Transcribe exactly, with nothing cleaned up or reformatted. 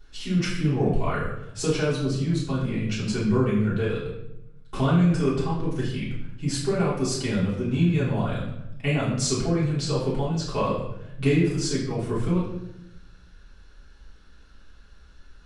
huge funeral pyre, such as was used by the ancients in burning their dead. Climbing to the top of the heap, he spread out the skin of the Nemean lion, and, supporting himself upon his club, gave the signal for Philip